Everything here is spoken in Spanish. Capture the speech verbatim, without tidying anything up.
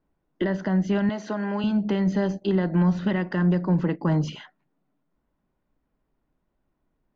Las canciones son muy intensas y la atmósfera cambia con frecuencia.